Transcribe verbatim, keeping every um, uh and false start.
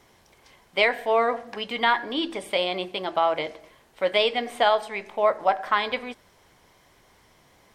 Therefore, we do not need to say anything about it, for they themselves report what kind of